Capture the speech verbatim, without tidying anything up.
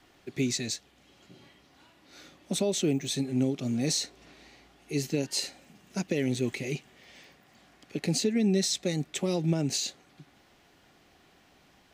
the pieces. What's also interesting to note on this is that that bearing's okay, but considering this spent twelve months